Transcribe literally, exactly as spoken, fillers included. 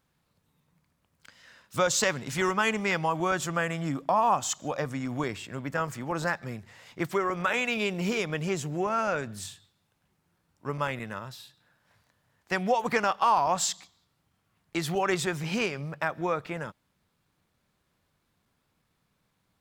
Verse seven, if you remain in me and my words remain in you, ask whatever you wish and it will be done for you. What does that mean? If we're remaining in him and his words remain in us, then what we're going to ask is what is of him at work in us.